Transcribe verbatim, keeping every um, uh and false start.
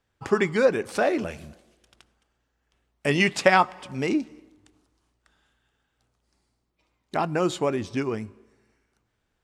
pretty good at failing. And you tapped me? God knows what he's doing.